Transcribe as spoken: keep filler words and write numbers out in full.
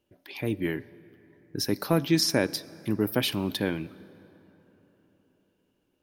behavior, the psychologist said in a professional tone.